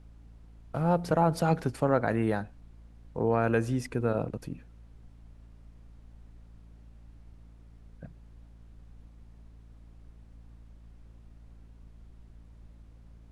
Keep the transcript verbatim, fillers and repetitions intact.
اه بصراحة انصحك تتفرج عليه يعني، هو لذيذ كده لطيف.